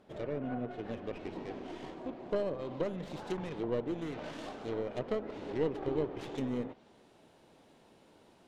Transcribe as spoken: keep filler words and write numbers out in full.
Вторая номинация, значит, башкирская. Вот по бальной системе выводили, а так, я бы сказал, впечатление